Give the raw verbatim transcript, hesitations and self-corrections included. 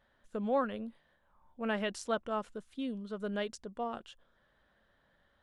The morning, when I had slept off the fumes of the night's debauch,